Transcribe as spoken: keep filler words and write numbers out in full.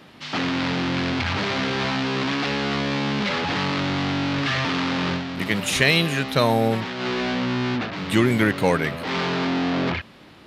You can change the tone during the recording.